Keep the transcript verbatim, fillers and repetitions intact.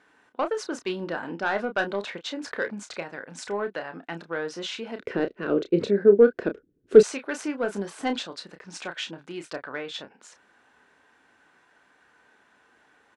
While this was being done, Diva bundled her chintz curtains together and stored them and the roses she had cut out into her work cupboard, for secrecy was an essential to the construction of these decorations.